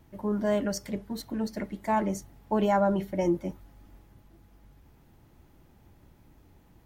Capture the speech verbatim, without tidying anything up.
fecunda de los crepúsculos tropicales oreaba mi frente.